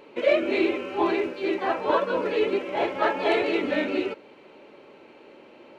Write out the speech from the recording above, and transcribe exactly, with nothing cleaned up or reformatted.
Rimmi, pulci, da porto, rimmi, e fratelli nemi.